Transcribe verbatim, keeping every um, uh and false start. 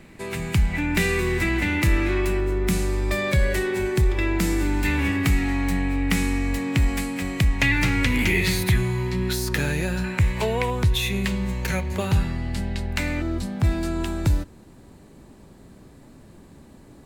Есть узкая очень тропа,